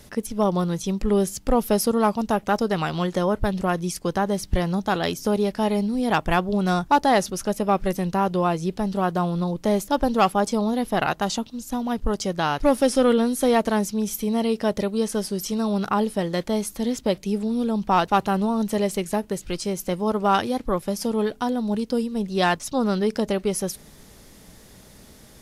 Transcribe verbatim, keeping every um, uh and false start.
Câțiva bănuți în plus, profesorul a contactat-o de mai multe ori pentru a discuta despre nota la istorie care nu era prea bună. Fata i-a spus că se va prezenta a doua zi pentru a da un nou test sau pentru a face un referat, așa cum s-au mai procedat. Profesorul însă i-a transmis tinerei că trebuie să susțină un alt fel de test, respectiv unul în pat. Fata nu a înțeles exact despre ce este vorba, iar profesorul a lămurit-o imediat, spunându-i că trebuie să